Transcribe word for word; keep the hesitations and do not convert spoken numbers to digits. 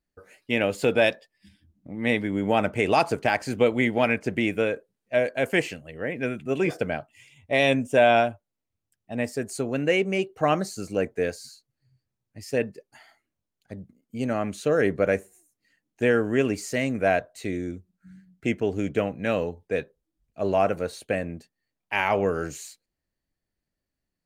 you know, so that maybe we want to pay lots of taxes, but we want it to be the uh, efficiently, right? The, the least yeah. amount. And, uh, and I said, so when they make promises like this, I said, I, you know, I'm sorry, but I, th- they're really saying that to people who don't know that a lot of us spend hours